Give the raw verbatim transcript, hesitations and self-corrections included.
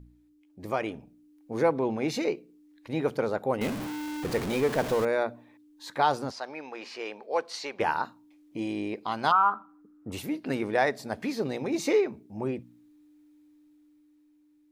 Дворим. Уже был Моисей. Книга Второзакония. Это книга, которая сказана самим Моисеем от себя. И она действительно является написанной Моисеем. Мы